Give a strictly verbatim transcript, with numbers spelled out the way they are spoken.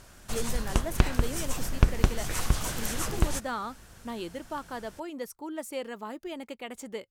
எந்த நல்ல ஸ்கூல்லயும் எனக்கு சீட் கிடைக்கல. அப்படி இருக்கும்போது தான் நான் எதிர்பார்க்காதப்போ இந்த ஸ்கூல்ல சேர்ற வாய்ப்பு எனக்கு கிடைச்சது.